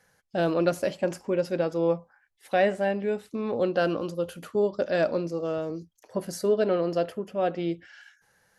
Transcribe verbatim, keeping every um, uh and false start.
Ähm, und das ist echt ganz cool, dass wir da so frei sein dürfen und dann unsere Tutor äh, unsere Professorin und unser Tutor, die